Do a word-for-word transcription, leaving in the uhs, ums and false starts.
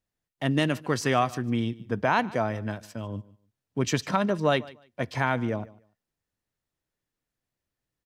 And then, of course, they offered me the bad guy in that film, which was kind of like a caveat.